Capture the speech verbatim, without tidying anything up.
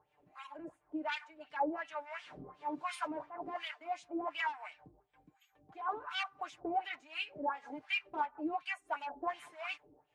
कांग्रेस की राज्य इकाइयां जो है उनको समर्थन का निर्देश दिया गया है। क्या आप पुष्पेंद्र जी राजनीतिक पार्टियों के समर्थन से